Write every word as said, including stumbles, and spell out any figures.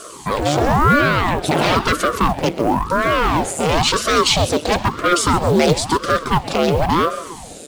She said she's a type of person who likes to cook, okay?